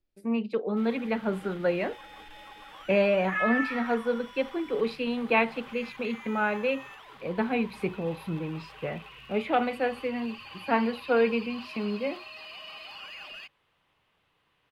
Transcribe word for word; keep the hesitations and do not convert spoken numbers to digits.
Kesinlikle onları bile hazırlayın. Ee, onun için hazırlık yapınca o şeyin gerçekleşme ihtimali e, daha yüksek olsun demişti. Ya şu an mesela senin sen de söyledin şimdi.